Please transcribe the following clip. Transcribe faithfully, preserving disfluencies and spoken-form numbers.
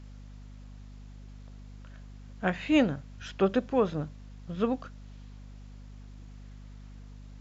афина что ты поздно звук